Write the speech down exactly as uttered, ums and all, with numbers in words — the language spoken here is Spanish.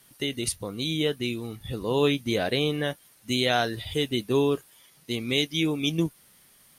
te disponía de un reloj de arena de alrededor de medio minuto.